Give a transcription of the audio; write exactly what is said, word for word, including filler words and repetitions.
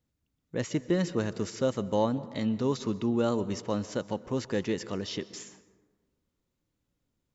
Recipients will have to serve a bond, and those who do well will be sponsored for postgraduate scholarships.